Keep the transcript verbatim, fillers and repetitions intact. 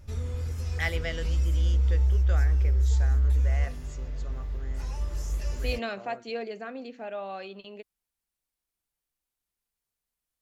A livello di diritto e tutto anche saranno diversi, insomma, come, come Sì, no, infatti cose. io gli esami li farò in inglese